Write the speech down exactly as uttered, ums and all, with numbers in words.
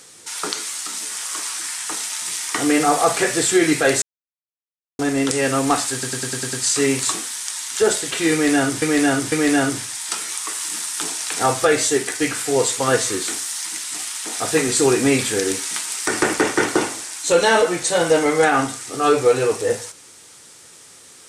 I mean, I've kept this really basic. In here, no mustard seeds, just the cumin and cumin and cumin and our basic big four spices. I think that's all it needs really. So now that we've turned them around and over a little bit,